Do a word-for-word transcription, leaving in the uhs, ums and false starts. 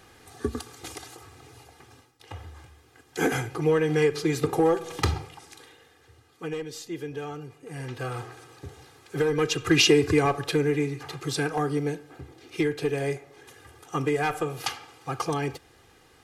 Good morning. May it please the court. My name is Stephen Dunn, and uh, I very much appreciate the opportunity to present argument here today on behalf of my client.